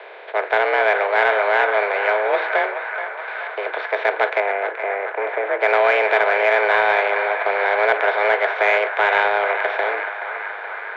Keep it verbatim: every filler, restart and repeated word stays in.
transportarme de lugar a lugar donde yo guste y pues que sepa que, que, ¿cómo se dice? Que no voy a intervenir en nada ahí, ¿no? Con alguna persona que esté ahí parada o lo que sea.